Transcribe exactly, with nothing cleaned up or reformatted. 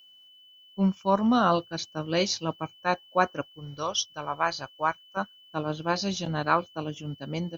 Conforme al que estableix l'apartat quatre punt dos de la base quarta de les Bases Generals de l'Ajuntament de